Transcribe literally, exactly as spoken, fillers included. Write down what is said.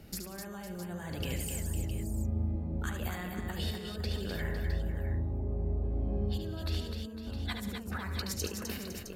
Lorelei Lunaladigus. I am a Helot healer. Helot healing has been practiced